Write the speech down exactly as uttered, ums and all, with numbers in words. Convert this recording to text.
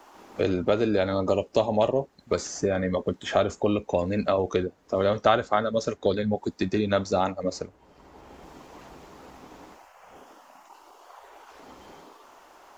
البادل يعني انا جربتها مره، بس يعني ما كنتش عارف كل القوانين او كده. طب لو انت عارف عنها مثلا القوانين، ممكن تديني نبذه عنها مثلا؟